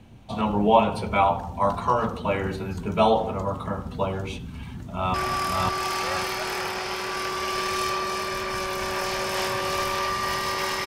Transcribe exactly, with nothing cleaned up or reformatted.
Number one, it's about our current players and the development of our current players. Uh, uh,